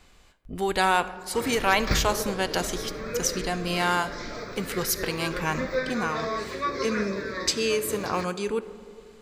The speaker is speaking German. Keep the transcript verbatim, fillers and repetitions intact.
wo da so viel reingeschossen wird, dass ich das wieder mehr in Fluss bringen kann. Genau. Im Tee sind auch noch die